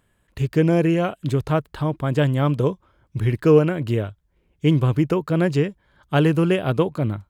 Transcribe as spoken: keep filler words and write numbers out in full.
ᱴᱷᱤᱠᱟᱹᱱᱟ ᱨᱮᱭᱟᱜ ᱡᱚᱛᱷᱟᱛ ᱴᱷᱟᱶ ᱯᱟᱸᱡᱟ ᱧᱟᱢ ᱫᱚ ᱵᱷᱤᱲᱠᱟᱹᱣᱟᱱᱟᱜ ᱜᱮᱭᱟ ᱾ ᱤᱧ ᱵᱷᱟᱹᱵᱤᱛᱚᱜ ᱠᱟᱱᱟ ᱡᱮ ᱟᱞᱮ ᱫᱚᱞᱮ ᱟᱫᱚᱜ ᱠᱟᱱᱟ ᱾